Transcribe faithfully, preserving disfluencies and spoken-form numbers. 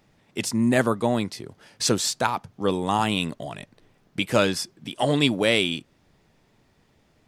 It's never going to. So stop relying on it, because the only way